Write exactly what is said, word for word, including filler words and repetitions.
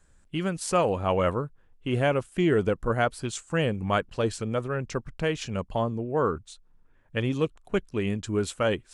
Even so, however, he had a fear that perhaps his friend might place another interpretation upon the words, and he looked quickly into his face.